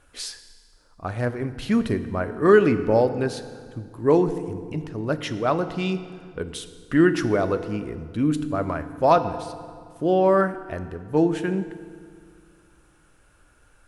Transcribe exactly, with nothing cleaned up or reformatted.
I have imputed my early baldness to growth in intellectuality and spirituality induced by my fondness for and devotion